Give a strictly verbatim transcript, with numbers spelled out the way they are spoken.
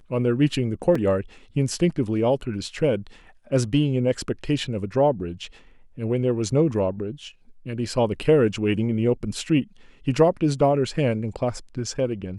On their reaching the courtyard, he instinctively altered his tread, as being in expectation of a drawbridge, and when there was no drawbridge, and he saw the carriage waiting in the open street, he dropped his daughter's hand and clasped his head again.